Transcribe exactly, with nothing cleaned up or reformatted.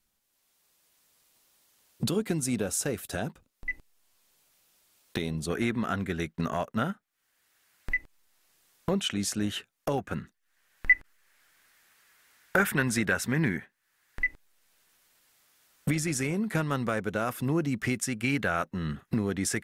Drücken Sie das Save-Tab, den soeben angelegten Ordner und schließlich Open. Öffnen Sie das Menü. Wie Sie sehen, kann man bei Bedarf nur die P C G-Daten, nur die